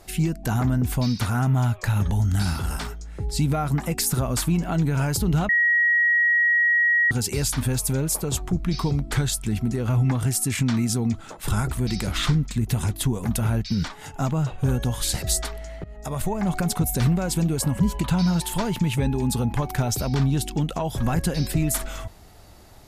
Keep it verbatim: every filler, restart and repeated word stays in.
Vier Damen von Drama Carbonara. Sie waren extra aus Wien angereist und haben ihres ersten Festivals das Publikum köstlich mit ihrer humoristischen Lesung fragwürdiger Schundliteratur unterhalten. Aber hör doch selbst. Aber vorher noch ganz kurz der Hinweis, wenn du es noch nicht getan hast, freue ich mich, wenn du unseren Podcast abonnierst und auch weiterempfiehlst.